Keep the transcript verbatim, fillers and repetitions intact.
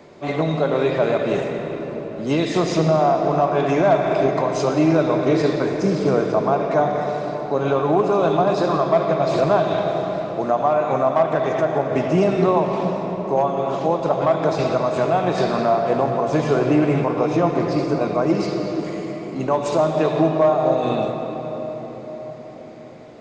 y nunca lo deja de a pie. Y eso es una, una realidad que consolida lo que es el prestigio de esta marca, con el orgullo además de ser una marca nacional, una, mar, una marca que está compitiendo con otras marcas internacionales en, una, en un proceso de libre importación que existe en el país, y no obstante ocupa un